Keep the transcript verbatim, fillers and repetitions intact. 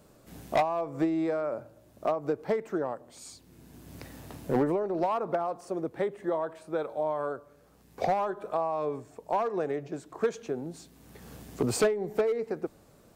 of the, uh, of the patriarchs. And we've learned a lot about some of the patriarchs that are part of our lineage as Christians for the same faith at the